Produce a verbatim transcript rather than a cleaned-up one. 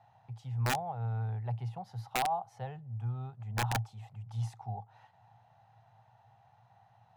Effectivement, euh, la question, ce sera celle de, du narratif, du discours.